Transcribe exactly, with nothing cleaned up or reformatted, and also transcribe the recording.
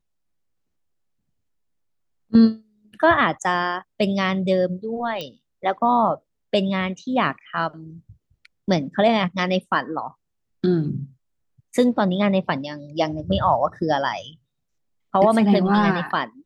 อืมก็อาจจะเป็นงานเดิมด้วยแล้วก็เป็นงานที่อยากทำเหมือนเขาเรียกไงงานในฝันเหรออืมซึ่งตอนนี้งานในฝันยังยังนึกไม่ออกว่าคืออะไรเพราะว่ามันเคยมีแสดงว่างานในฝัน